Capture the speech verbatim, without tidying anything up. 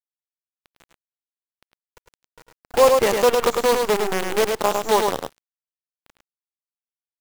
Копия только созданными медпросмотром.